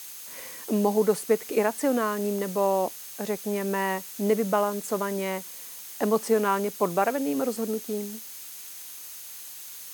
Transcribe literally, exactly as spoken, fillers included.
Mohou dospět k iracionálním nebo, řekněme, nevybalancovaně emocionálně podbarveným rozhodnutím?